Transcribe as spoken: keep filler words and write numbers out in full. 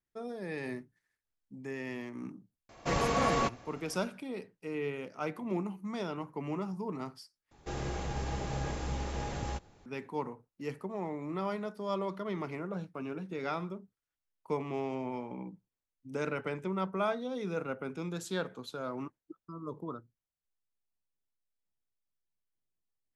de, de mm, extraña, porque sabes que eh, hay como unos médanos, como unas dunas de Coro, y es como una vaina toda loca, me imagino los españoles llegando como de repente una playa y de repente un desierto, o sea, una, una locura.